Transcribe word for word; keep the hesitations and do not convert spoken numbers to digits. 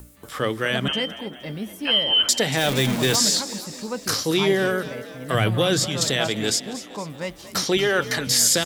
programming used to having this clear, or I was used to having this clear concept